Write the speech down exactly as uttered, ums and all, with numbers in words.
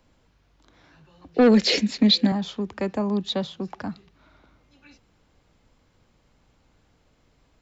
Очень смешная шутка, это лучшая шутка.